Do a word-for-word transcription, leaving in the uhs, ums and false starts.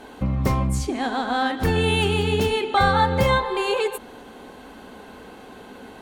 请你把